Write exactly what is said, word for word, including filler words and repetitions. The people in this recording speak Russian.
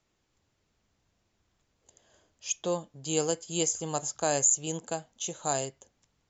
что делать если морская свинка чихает